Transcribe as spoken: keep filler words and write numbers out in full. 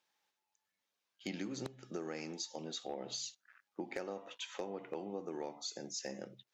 He loosened the reins on his horse, who galloped forward over the rocks and sand.